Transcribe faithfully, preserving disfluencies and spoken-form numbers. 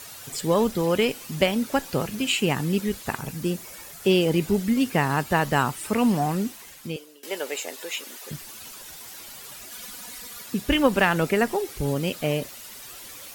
il suo autore ben quattordici anni più tardi e ripubblicata da Fromont nel millenovecentocinque. Il primo brano che la compone è